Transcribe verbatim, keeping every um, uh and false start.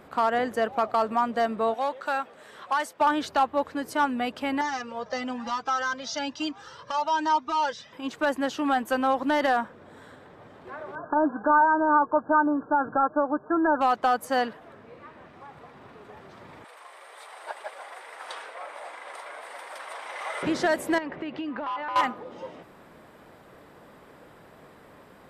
Քարել ձերբակալման դեմ բողոքը, այս պահին շտապօգնության մեքենա է մոտենում դատարանի շենքին, հավանաբար, ինչպես նշում են ծնողները, հենց Գայանե Հակոբյանի ինքնազգացողությունն է վատացել։ Հիշեցնենք տիկին Գայանեն